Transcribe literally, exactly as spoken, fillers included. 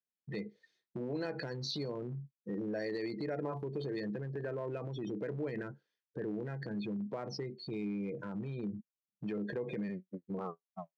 De una canción, la de Debí tirar más fotos, evidentemente ya lo hablamos y súper buena, pero hubo una canción, parce, que a mí, yo creo que me